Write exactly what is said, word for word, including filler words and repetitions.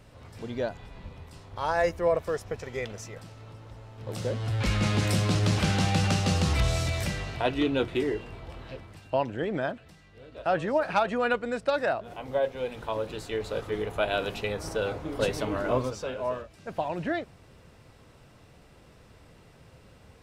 What do you got? I throw out a first pitch of the game this year. Okay. How'd you end up here? Found a dream, man. How'd you how'd you end up in this dugout? I'm graduating college this year, so I figured if I have a chance to play somewhere else. I was gonna say, our found a dream.